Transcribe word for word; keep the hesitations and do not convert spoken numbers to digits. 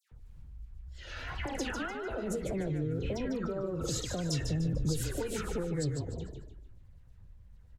At the time of this interview, Andy Grove Stonington was forty-four years old.